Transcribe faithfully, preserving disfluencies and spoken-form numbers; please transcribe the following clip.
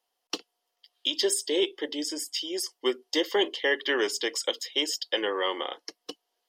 Each estate produces teas with different characteristics of taste and aroma.